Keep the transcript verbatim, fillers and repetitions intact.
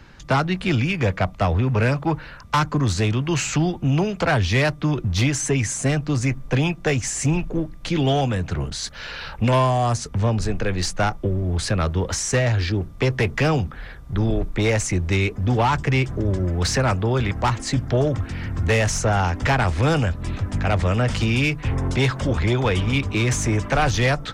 estado e que liga a capital Rio Branco a Cruzeiro do Sul num trajeto de seiscentos e trinta e cinco quilômetros. Nós vamos entrevistar o senador Sérgio Petecão, do P S D do Acre. O senador, ele participou dessa caravana, caravana que percorreu aí esse trajeto